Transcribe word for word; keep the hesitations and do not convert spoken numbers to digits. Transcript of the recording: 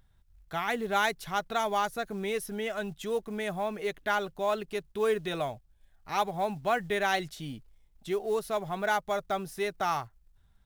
काल्हि राति छात्रावासक मेसमे अनचोकमे हम एकटा कलकेँ तोड़ि देलहुँ, आब हम बड़ डेरायल छी जे ओ सब हमरा पर तमसेताह।